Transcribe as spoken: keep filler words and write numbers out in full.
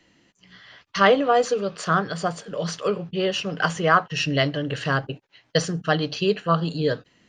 Teilweise wird Zahnersatz in osteuropäischen und asiatischen Ländern gefertigt, dessen Qualität variiert.